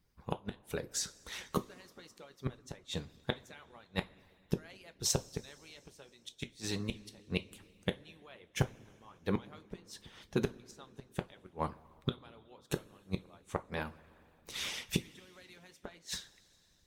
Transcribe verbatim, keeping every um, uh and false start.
on Netflix called The Headspace Guide to Meditation, and it's out right now. There are eight episodes, and every episode introduces a new technique, a new way of training the mind, and my hope is that there'll be something for everyone, no matter what's going on in your life right now. If you enjoy Radio Headspace,